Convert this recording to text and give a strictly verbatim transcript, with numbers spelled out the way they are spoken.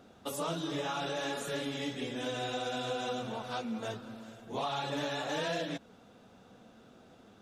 صل على سيدنا محمد وعلى آله